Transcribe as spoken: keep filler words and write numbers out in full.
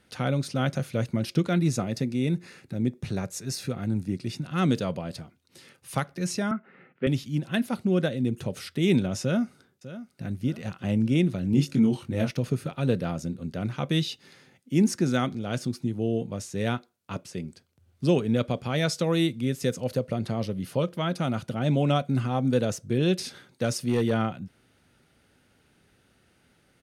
Abteilungsleiter vielleicht mal ein Stück an die Seite gehen, damit Platz ist für einen wirklichen A-Mitarbeiter. Fakt ist ja, wenn ich ihn einfach nur da in dem Topf stehen lasse, dann wird er eingehen, weil nicht genug Nährstoffe für alle da sind. Und dann habe ich insgesamt ein Leistungsniveau, was sehr absinkt. So, in der Papaya-Story geht es jetzt auf der Plantage wie folgt weiter. Nach drei Monaten haben wir das Bild, dass wir ja